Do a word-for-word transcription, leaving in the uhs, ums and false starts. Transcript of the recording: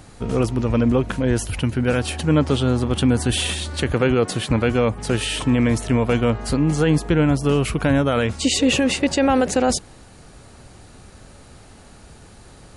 rozbudowany blok, no jest w czym wybierać. Liczmy na to, że zobaczymy coś ciekawego, coś nowego, coś nie mainstreamowego, co zainspiruje nas do szukania dalej. W dzisiejszym świecie mamy coraz